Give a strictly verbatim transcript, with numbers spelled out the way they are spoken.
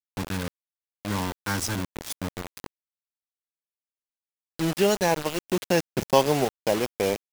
یا غزل اینجا در واقع دو تا اتفاق مختلفه